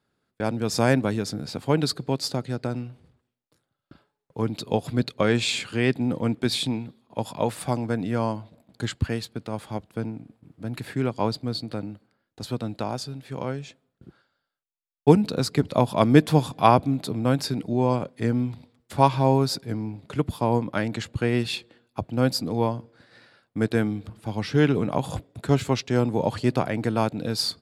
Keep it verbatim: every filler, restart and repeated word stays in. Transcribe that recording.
werden wir sein, weil hier ist der Freundesgeburtstag ja dann. Und auch mit euch reden und ein bisschen auch auffangen, wenn ihr Gesprächsbedarf habt, wenn, wenn Gefühle raus müssen, dann, dass wir dann da sind für euch. Und es gibt auch am Mittwochabend um neunzehn Uhr im Pfarrhaus, im Clubraum ein Gespräch ab neunzehn Uhr mit dem Pfarrer Schödel und auch Kirchvorstehern, wo auch jeder eingeladen ist,